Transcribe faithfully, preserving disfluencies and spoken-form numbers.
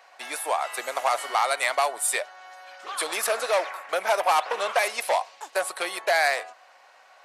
礼数啊，这边的话是拿了两把武器。就离城这个门派的话不能带衣服，但是可以带